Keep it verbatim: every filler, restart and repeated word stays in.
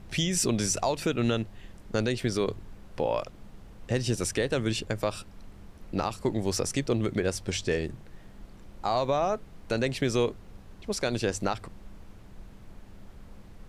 Piece und dieses Outfit und dann, dann denke ich mir so, boah, hätte ich jetzt das Geld, dann würde ich einfach nachgucken, wo es das gibt und würde mir das bestellen. Aber dann denke ich mir so, ich muss gar nicht erst nachgucken.